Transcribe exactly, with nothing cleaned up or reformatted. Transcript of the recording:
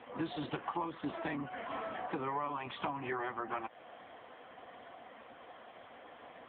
This is the closest thing to the Rolling Stones you're ever going to